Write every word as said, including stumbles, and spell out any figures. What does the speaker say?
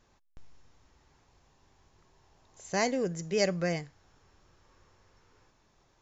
салют сбер б